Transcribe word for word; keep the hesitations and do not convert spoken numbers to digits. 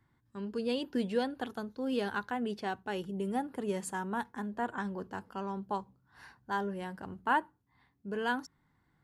mempunyai tujuan tertentu yang akan dicapai dengan kerjasama antar anggota kelompok. Lalu yang keempat, berlangsung